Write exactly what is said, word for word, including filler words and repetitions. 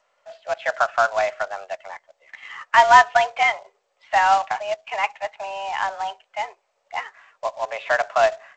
What's your preferred way for them to connect with you? I love LinkedIn, so okay. please connect with me on LinkedIn. Yeah. Well, we'll be sure to put